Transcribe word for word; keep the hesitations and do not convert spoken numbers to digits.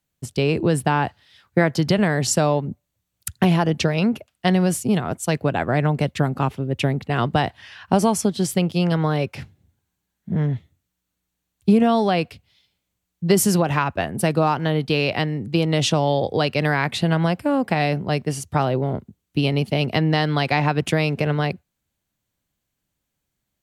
date was that we were out to dinner. So I had a drink and it was, you know, it's like, whatever. I don't get drunk off of a drink now, but I was also just thinking, I'm like, mm, you know, like this is what happens. I go out on a date and the initial like interaction, I'm like, oh, okay. Like this is probably won't be anything. And then like I have a drink and I'm like,